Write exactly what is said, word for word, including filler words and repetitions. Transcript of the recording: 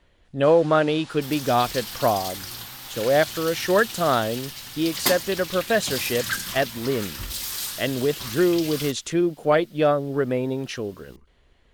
No money could be got at Prague, so after a short time he accepted a professorship at Linz and withdrew with his two quite young remaining children.